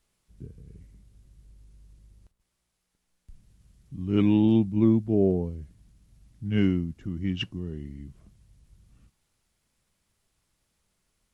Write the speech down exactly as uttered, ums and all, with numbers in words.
day. Little blue boy, new to his grave.